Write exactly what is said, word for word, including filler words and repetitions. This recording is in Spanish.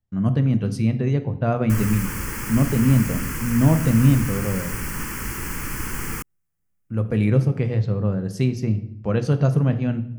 No, no te miento, el siguiente día costaba veinte mil. No te miento, no te miento, brother. Lo peligroso que es eso, brother. Sí, sí. Por eso está sumergido en